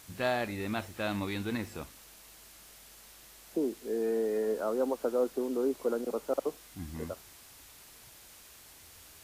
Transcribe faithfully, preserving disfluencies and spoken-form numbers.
y demás se estaban moviendo en eso. Sí, eh, habíamos sacado el segundo disco el año pasado. Uh-huh.